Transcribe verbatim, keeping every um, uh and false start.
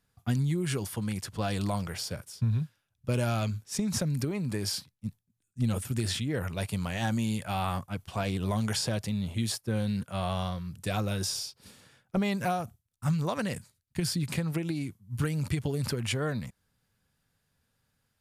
unusual for me to play longer sets. Mm-hmm. But um, since I'm doing this, you know, through this year, like in Miami, uh, I play longer set in Houston, um, Dallas. I mean, uh, I'm loving it because you can really bring people into a journey.